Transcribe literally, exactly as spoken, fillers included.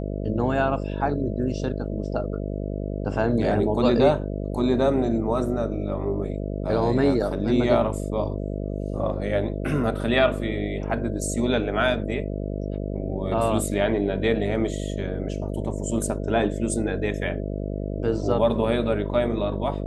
ان هو يعرف حجم ديون الشركه في المستقبل. انت فاهم يعني يعني الموضوع كل ايه؟ ده كل ده من الموازنة العمومية. آه، هي العموميه هتخليه مهمه جدا. يعرف اه اه يعني هتخليه يعرف يحدد السيولة اللي معاه قد ايه، والفلوس اه اللي يعني النقدية اللي هي مش مش محطوطة في أصول ثابتة، لا الفلوس النقدية فعلا. بالظبط. وبرضه هيقدر يقيم الأرباح